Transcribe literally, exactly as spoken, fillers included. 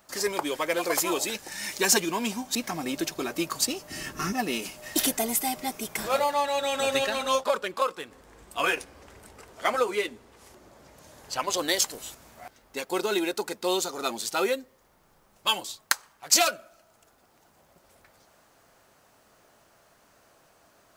Que se me olvidó pagar el recibo, ¿sí? ¿Ya desayunó, mijo? Sí, tamalito, chocolatico, ¿sí? Hágale. ¿Y qué tal está de platica? No, no, no, no, no, no, no, no, no, corten, corten. A ver, hagámoslo bien. Seamos honestos. De acuerdo al libreto que todos acordamos, ¿está bien? Vamos, ¡acción!